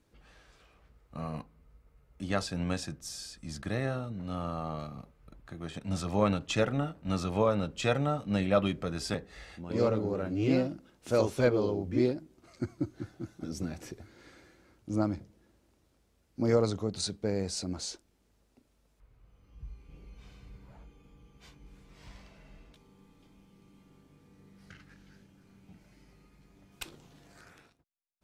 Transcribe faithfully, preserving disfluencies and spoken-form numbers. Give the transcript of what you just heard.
а, ясен месец изгрея на... как беше? На завоя над Черна, на завоя над Черна, на хиляда и петдесет. Майора го рания, Фелфебела убие. Знаете. Знаме. Майора, за който се пее, съм аз.